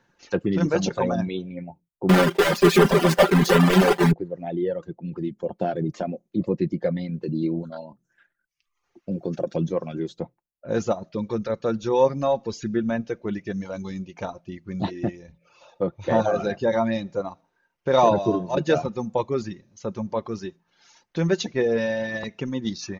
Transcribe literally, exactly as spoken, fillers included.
Cioè, quindi tu diciamo invece fai un minimo. Comunque, se scelto questa che dice il minimo comunque giornaliero, che comunque devi portare, diciamo, ipoteticamente di uno un contratto al giorno, giusto? Esatto, un contratto al giorno, possibilmente quelli che mi vengono indicati, quindi Ok, eh, vabbè, chiaramente no. era Però oggi è curiosità. stato un po' così, è stato un po' così. Tu invece che, che mi dici?